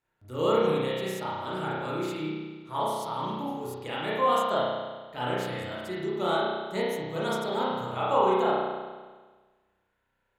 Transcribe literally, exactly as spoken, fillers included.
दर म्हयन्याचें सामान हाडपाविशीं हांव सामको हुस्क्यामेकळो आसतां कारण शेजारचें दुकान तें चुकनासतना घरा पावयता.